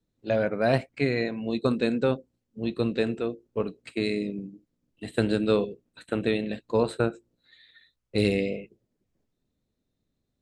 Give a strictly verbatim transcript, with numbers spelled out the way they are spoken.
La verdad es que muy contento, muy contento porque me están yendo bastante bien las cosas. Eh,